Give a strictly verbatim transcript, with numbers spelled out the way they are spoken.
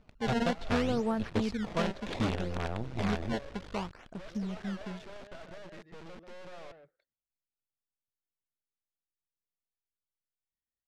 The Venezuela once made himself a secret, and he kept the flocks of King Mackenzie.